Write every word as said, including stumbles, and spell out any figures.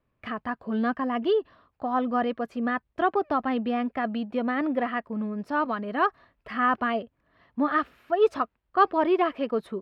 खाता खोल्नका लागि कल गरेपछि मात्र पो तपाईँ ब्याङ्कका विद्यमान ग्राहक हुनुहुन्छ भनेर थाहा पाएँ। म आफै छक्क परिराखेको छु।